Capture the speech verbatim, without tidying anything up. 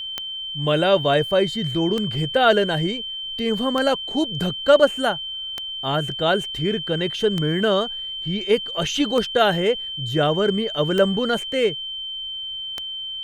मला वाय फायशी जोडून घेता आलं नाही तेव्हा मला खूप धक्का बसला. आजकाल स्थिर कनेक्शन मिळणं ही एक अशी गोष्ट आहे ज्यावर मी अवलंबून असते.